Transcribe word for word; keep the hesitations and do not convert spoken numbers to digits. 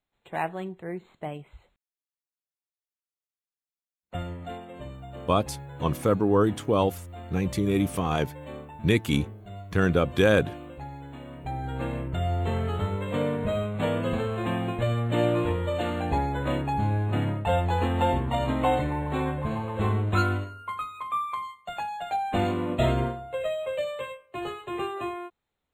traveling through space. But on February twelfth, nineteen eighty-five, Nikki turned up dead.